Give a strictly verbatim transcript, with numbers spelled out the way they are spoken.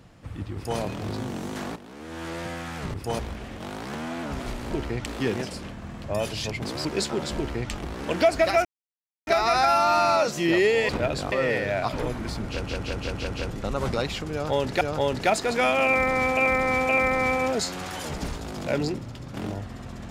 Idiot. Vorderfuß. Vor. Gut, hey. Hier jetzt. Ah, das war schon so gut. Ist gut, ist gut, hey. Und Gas, Gas, Gas! Gas! Yeah! Das yeah. Ach, ein bisschen. Dann aber gleich schon wieder. Und, Ga ja. und Gas, Gas, Gas! Bremsen.